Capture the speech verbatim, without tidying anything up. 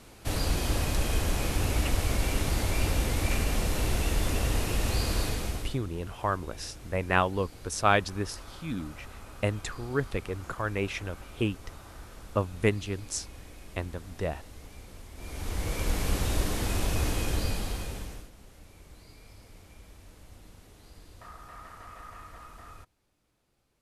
Puny and harmless, they now look besides this huge and terrific incarnation of hate, of vengeance, and of death.